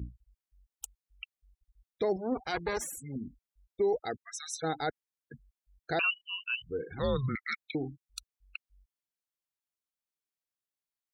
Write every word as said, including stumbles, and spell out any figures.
Tɔʋu aɖe si to agbasasra aɖe ka eve hã to.